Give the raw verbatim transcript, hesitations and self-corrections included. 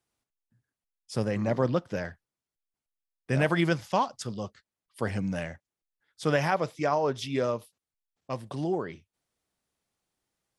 So they never looked there. They yeah. never even thought to look for him there. So they have a theology of, of glory.